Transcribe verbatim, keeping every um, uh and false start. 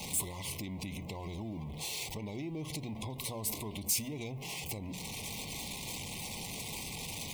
Rechte im digitalen Raum. Wenn auch ihr möchtet einen Podcast produzieren, dann